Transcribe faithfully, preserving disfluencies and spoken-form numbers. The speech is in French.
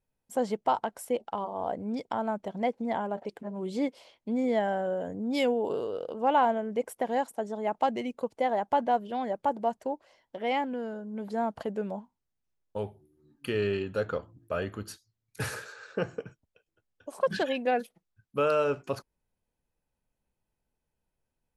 Ça, j'ai pas accès à ni à l'internet, ni à la technologie, ni, heu, ni au heu, voilà, à l'extérieur, c'est-à-dire il y a pas d'hélicoptère, il y a pas d'avion, il y a pas de bateau, rien ne ne vient près de moi. Ok, d'accord. Bah écoute. Pourquoi tu rigoles? Bah parce